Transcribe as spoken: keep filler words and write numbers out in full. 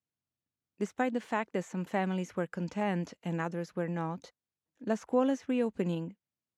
Despite the fact that some families were content and others were not, La Scuola's reopening